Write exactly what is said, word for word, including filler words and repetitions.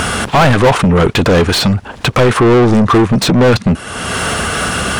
I have often wrote to Davison to pay for all the improvements at Merton.